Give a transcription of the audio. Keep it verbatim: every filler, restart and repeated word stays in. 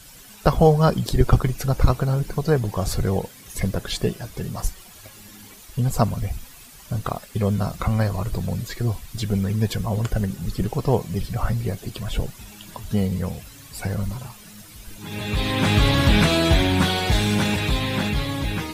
た方が生きる確率が高くなるってことで、僕はそれを選択してやっております。皆さんもね、なんかいろんな考えはあると思うんですけど、自分の命を守るためにできることをできる範囲でやっていきましょう。ごきげんよう。さようなら。